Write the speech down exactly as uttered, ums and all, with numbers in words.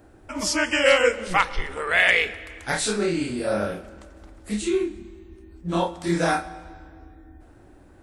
Once again! Fuck you, hooray! Actually, uh, could you not do that?